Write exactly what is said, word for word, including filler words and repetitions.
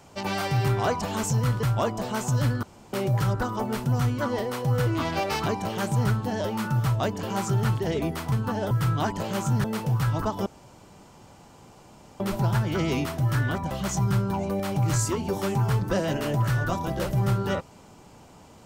عيت حزن عيت حزن كابا قبل فلاي عيت حزن لي عيت حزن لي عيت حزن كابا قبل فلاي عيت حزن قسي خير بر كابا قبل فلاي